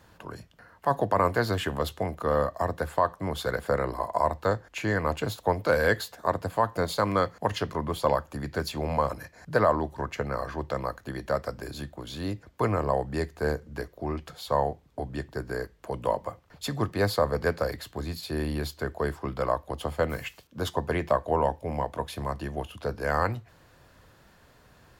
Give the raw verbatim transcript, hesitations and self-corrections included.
Fac o paranteză și vă spun că artefact nu se referă la artă, ci în acest context, artefact înseamnă orice produs al activității umane, de la lucruri ce ne ajută în activitatea de zi cu zi, până la obiecte de cult sau obiecte de podoabă. Sigur, piesa vedetă a expoziției este coiful de la Coțofenești, descoperit acolo acum aproximativ o sută de ani,